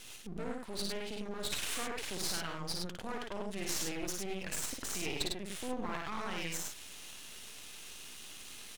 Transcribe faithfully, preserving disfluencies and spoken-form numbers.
Burke was making the most frightful sounds and quite obviously was being asphyxiated before my eyes.